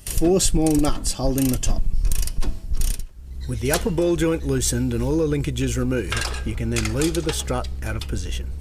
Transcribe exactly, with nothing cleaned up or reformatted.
four small nuts holding the top. With the upper ball joint loosened and all the linkages removed, you can then lever the strut out of position.